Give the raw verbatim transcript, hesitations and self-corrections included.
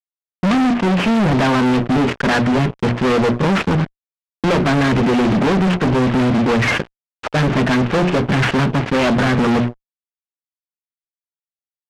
Мама случайно дала мне ключ крадляться своего прошлого, но понадобились годы, чтобы узнать больше. В конце концов я прошла по своеобразному